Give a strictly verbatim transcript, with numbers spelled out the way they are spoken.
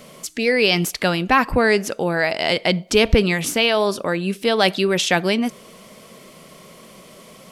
experienced going backwards or a, a dip in your sales, or you feel like you were struggling this